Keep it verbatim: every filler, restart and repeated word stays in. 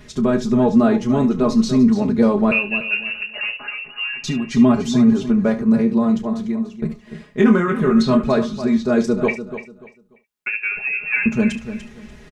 Debates of the modern age, and one that doesn't seem to want to go away, which you might have seen has been back in the headlines once again this week. In America and some places these days, they've got...